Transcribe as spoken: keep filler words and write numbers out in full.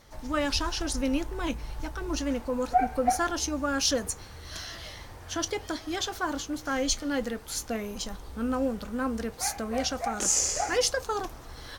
Bo ja shash është venit mai, ja kam už veni comisară și eu vă așez. Și așteptă, ieși afară și nu stai aici, că n-ai dreptul să stai aici, înăuntru, n-am dreptul să stau, ieși afară. Aici afară.